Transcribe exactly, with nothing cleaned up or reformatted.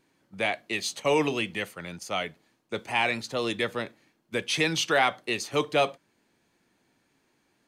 that is totally different inside. The padding's totally different. The chin strap is hooked up